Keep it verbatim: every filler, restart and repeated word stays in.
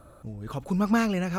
โอ้ยขอบคุณมากๆเลยนะครับ